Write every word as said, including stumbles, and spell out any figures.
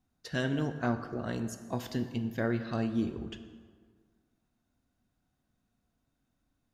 Terminal alkalines often in very high yield.